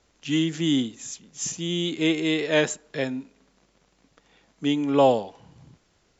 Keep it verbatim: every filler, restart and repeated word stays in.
G V C A A S and MinLaw